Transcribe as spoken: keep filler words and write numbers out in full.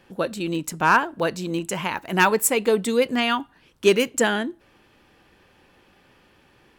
What do you need to buy? What do you need to have? And I would say go do it now. Get it done.